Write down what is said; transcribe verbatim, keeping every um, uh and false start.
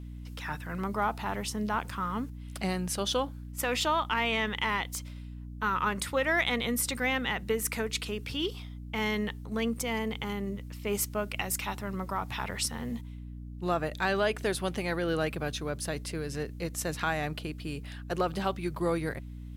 Catherine McGraw Patterson dot com. And social? Social, I am at uh, on Twitter and Instagram at BizCoachKP, and LinkedIn and Facebook as Catherine McGraw Patterson. Love it. I like, there's one thing I really like about your website too, is it, it says, hi, I'm K P. I'd love to help you grow your